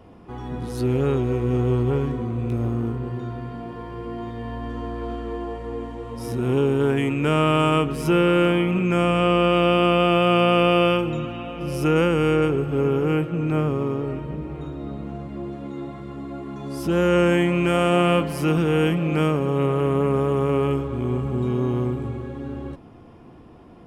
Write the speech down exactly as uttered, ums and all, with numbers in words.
Zeynep, Zeynep, Zeynep, Zeynep, Zeynep, Zeynep.